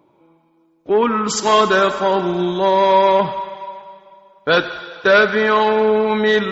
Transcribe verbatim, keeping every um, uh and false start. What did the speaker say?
قل صدق الله فاتبعوا من